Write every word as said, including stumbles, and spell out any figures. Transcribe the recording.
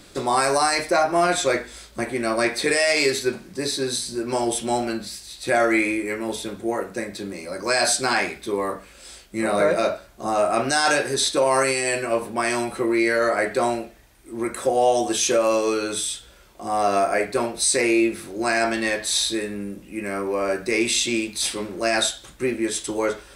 to my life that much. Like, like you know, like today is the, this is the most momentary and most important thing to me. Like last night, or, you know, okay. like, uh, uh, I'm not a historian of my own career. I don't recall the shows. Uh, I don't save laminates and, you know, uh, day sheets from last previous tours.